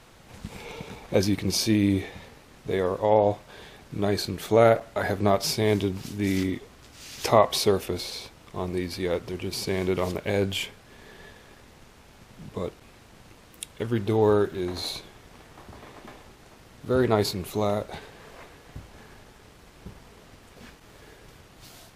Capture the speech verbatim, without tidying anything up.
As you can see, they are all nice and flat. I have not sanded the top surface on these yet. They're just sanded on the edge. But every door is very nice and flat.